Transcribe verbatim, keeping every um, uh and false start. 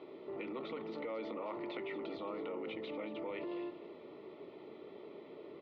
It looks like this guy's an architectural designer, which explains why